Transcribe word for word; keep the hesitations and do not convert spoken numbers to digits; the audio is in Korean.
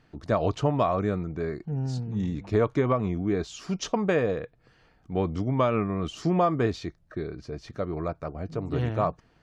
그냥 어촌 마을이었는데 음. 이 개혁 개방 이후에 수천 배, 뭐 누구 말로는 수만 배씩 그 집값이 올랐다고 할 정도니까. 예.